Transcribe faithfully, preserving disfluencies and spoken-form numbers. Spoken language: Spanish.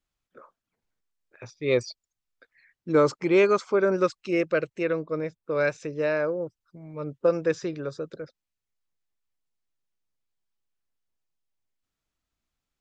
Así es. Los griegos fueron los que partieron con esto hace ya uf, un montón de siglos atrás.